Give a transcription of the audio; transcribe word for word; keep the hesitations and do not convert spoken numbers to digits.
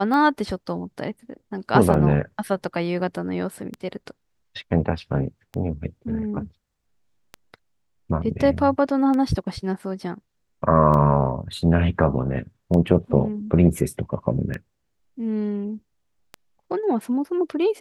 かなーってちょっと思ったりする。なんか朝の、そうだね。朝とか夕方の様子見てると。確かに確かに。そこには入ってうん。ない感じ。まあ絶対パね。ウパトの話とかしなそうじゃん。ああ、しないかもね。もうちょっと、うん。プリンセスとかかもね。うん。このはそもそもプリンセ